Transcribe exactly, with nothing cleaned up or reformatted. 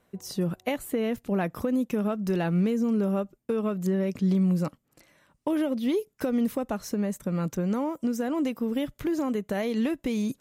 Sur R C F pour la chronique Europe de la Maison de l'Europe, Europe Direct Limousin. Aujourd'hui, comme une fois par semestre maintenant, nous allons découvrir plus en détail le pays